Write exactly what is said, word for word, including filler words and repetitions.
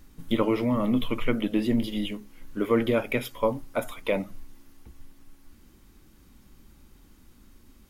Il rejoint un autre club de deuxième division, le Volgar Gazprom Astrakhan.